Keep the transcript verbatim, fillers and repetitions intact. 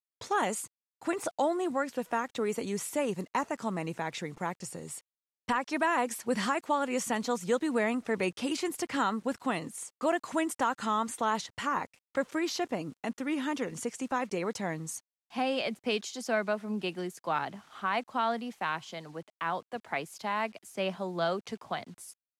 Plus, Quince only works with factories that use safe and ethical manufacturing practices. Pack your bags with high-quality essentials you'll be wearing for vacations to come with Quince. Go to quince.com slash pack for free shipping and three sixty-five day returns. Hey, it's Paige DeSorbo from Giggly Squad. High quality fashion without the price tag. Say hello to Quince.